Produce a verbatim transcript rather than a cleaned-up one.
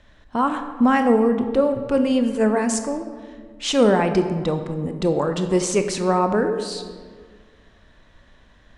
Ah, my lord, don't believe the rascal. Sure I didn't open the door to the six robbers.